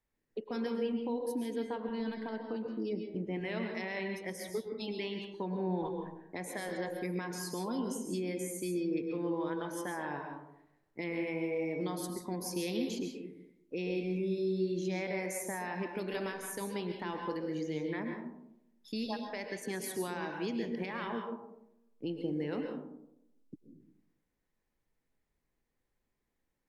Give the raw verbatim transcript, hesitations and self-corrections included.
E quando eu vi em poucos meses eu estava ganhando aquela quantia, entendeu? É, é surpreendente como essas afirmações e esse, o, a nossa, é, o nosso subconsciente, ele gera essa reprogramação mental, podemos dizer, né? Que afeta, assim, a sua vida real, entendeu?